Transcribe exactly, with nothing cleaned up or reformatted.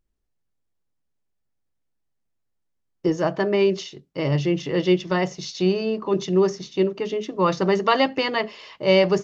Exatamente. É, a gente a gente vai assistir e continua assistindo o que a gente gosta, mas vale a pena, eh, você